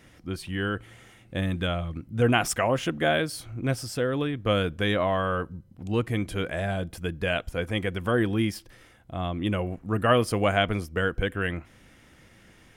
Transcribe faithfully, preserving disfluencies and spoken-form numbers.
this year. And um, they're not scholarship guys necessarily, but they are looking to add to the depth. I think at the very least, um, you know, regardless of what happens with Barrett Pickering,